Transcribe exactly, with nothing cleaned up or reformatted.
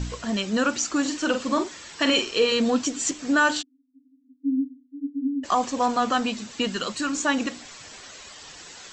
hani nöropsikoloji tarafının hani e, multidisipliner alt alanlardan bir biridir. Atıyorum sen gidip